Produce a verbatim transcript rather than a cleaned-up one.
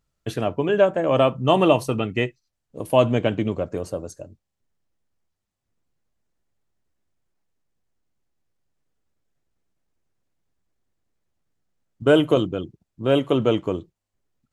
Mission आपको मिल जाता है और आप नॉर्मल ऑफिसर बन के फौज में कंटिन्यू करते हो सर्विस करना। बिल्कुल बिल्कुल बिल्कुल बिल्कुल।